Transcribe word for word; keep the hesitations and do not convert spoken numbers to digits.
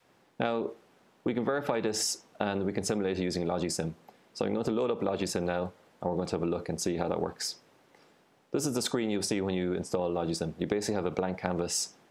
Now, we can verify this and we can simulate it using Logisim. So I'm going to load up Logisim now, and we're going to have a look and see how that works. This is the screen you'll see when you install Logisim. You basically have a blank canvas